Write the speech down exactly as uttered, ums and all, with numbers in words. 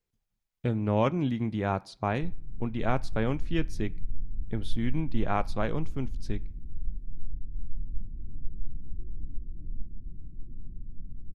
Im Norden liegen die A zwei und die A zweiundvierzig, im Süden die A zweiundfünfzig.